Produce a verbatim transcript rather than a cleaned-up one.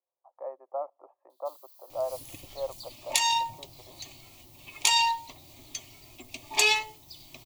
käidi Tartus siin talgutel ja aerati keerukate